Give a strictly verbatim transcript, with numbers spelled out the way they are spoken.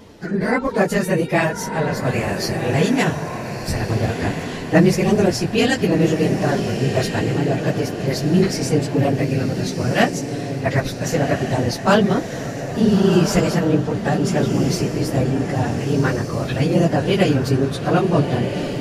Reportatges dedicats a les Balears. La Illa serà Mallorca. La més gran de l'arxipèlag i la més oriental d'Espanya. Mallorca té tres mil sis-cents quaranta quilòmetres quadrats, la seva capital és Palma, i segueixen amb importància els municipis d'Inca i Manacor. La illa de Cabrera i els inuts que l'envolten